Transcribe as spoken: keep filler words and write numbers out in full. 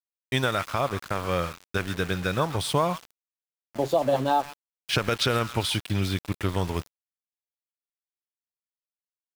une halakha avec Rav David Abendanan. Bonsoir. Bonsoir Bernard. Shabbat Shalom pour ceux qui nous écoutent le vendredi.